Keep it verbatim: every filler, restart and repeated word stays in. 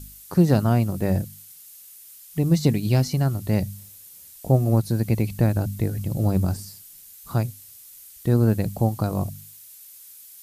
苦じゃないので、で、むしろ癒しなので、今後も続けていきたいなっていうふうに思います。はい。ということで、今回は